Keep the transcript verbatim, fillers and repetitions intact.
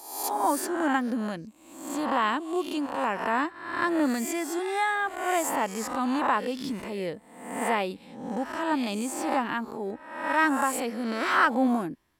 सोमोनांदोंमोन जेब्ला बुकिं क्लार्कआ आंनो मोनसे जुनिया फरायसा डिसकाउन्टनि बागै खिन्थायो, जाय बुक खालामनायनि सिगां आंखौ रां बासायहोनो हागौमोन!